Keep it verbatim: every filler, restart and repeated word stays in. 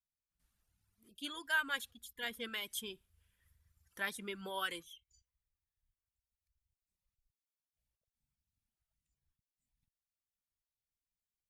E que lugar mais que te traz remete, traz memórias?